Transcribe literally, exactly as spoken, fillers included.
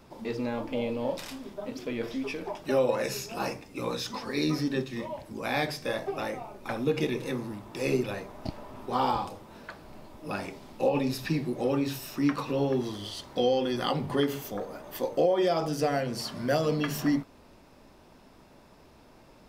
is now paying off and for your future? Yo, it's like, yo, it's crazy that you, you asked that. Like, I look at it every day, like, wow. Like, all these people, all these free clothes, all these, I'm grateful for, for all y'all designers mailing me free